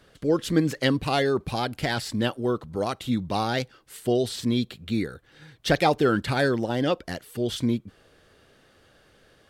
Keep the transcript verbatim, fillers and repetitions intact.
Sportsman's Empire Podcast Network, brought to you by Full Sneak Gear. Check out their entire lineup at Full Sneak.